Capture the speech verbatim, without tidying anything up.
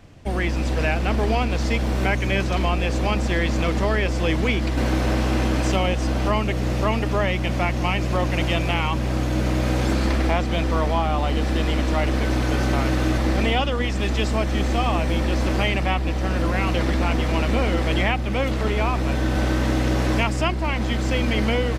Reasons for that. Number one, the seat mechanism on this one series is notoriously weak, so it's prone to prone to break. In fact, mine's broken again now. Has been for a while. I just didn't even try to fix it this time. And the other reason is just what you saw. I mean, just the pain of having to turn it around every time you want to move, and you have to move pretty often. Now, sometimes you've seen me move